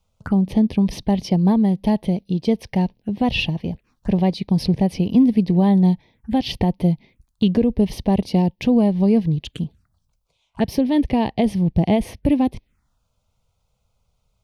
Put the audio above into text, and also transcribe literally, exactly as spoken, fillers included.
Centrum Wsparcia Mamy, Taty i Dziecka w Warszawie. Prowadzi konsultacje indywidualne, warsztaty i grupy wsparcia Czułe Wojowniczki. Absolwentka S W P S prywatnie.